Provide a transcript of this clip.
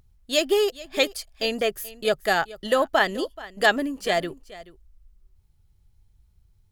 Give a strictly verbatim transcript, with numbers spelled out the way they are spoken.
Egghe H index యొక్క లోపాన్ని గమనించారు.